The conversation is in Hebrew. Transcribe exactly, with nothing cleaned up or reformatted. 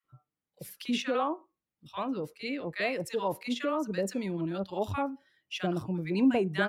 האופקי שלו, נכון? זה אופקי, אוקיי? הציר האופקי שלו זה בעצם מיומנויות רוחב, שאנחנו מבינים בעידן